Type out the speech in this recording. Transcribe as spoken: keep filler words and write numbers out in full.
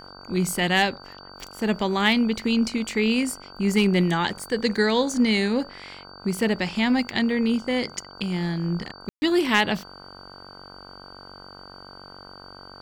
We set up set up a line between two trees using the knots that the girls knew. We set up a hammock underneath it, and we really had a